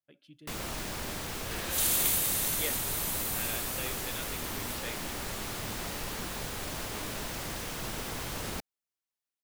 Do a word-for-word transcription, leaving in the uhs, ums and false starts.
like you did. Yes. Uh, so then I think we take